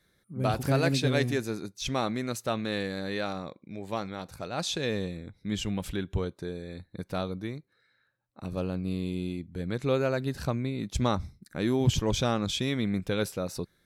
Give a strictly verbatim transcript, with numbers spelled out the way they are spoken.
בהתחלה כשראיתי את זה, תשמע, מן הסתם היה מובן מההתחלה שמישהו מפליל פה את, את ארדי, אבל אני באמת לא יודע להגיד לך מי, תשמע, היו שלושה אנשים עם אינטרס לעשות.